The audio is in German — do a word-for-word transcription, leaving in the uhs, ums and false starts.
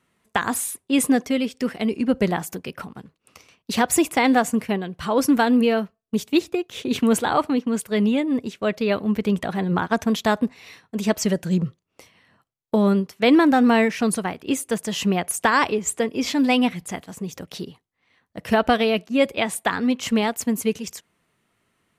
Das ist natürlich durch eine Überbelastung gekommen. Ich habe es nicht sein lassen können. Pausen waren mir nicht wichtig. Ich muss laufen, ich muss trainieren. Ich wollte ja unbedingt auch einen Marathon starten und ich habe es übertrieben. Und wenn man dann mal schon so weit ist, dass der Schmerz da ist, dann ist schon längere Zeit was nicht okay. Der Körper reagiert erst dann mit Schmerz, wenn es wirklich zu